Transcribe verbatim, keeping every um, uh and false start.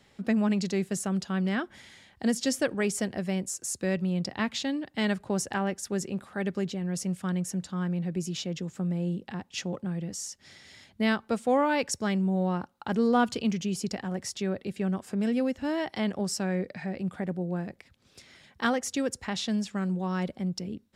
I've been wanting to do for some time now. And it's just that recent events spurred me into action. And of course, Alex was incredibly generous in finding some time in her busy schedule for me at short notice. Now, before I explain more, I'd love to introduce you to Alex Stewart if you're not familiar with her, and also her incredible work. Alex Stewart's passions run wide and deep.